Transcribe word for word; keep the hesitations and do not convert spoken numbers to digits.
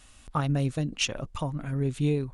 I may venture upon a review.